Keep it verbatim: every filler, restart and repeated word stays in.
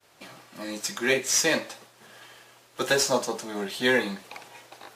and it's a great scent. But that's not what we were hearing.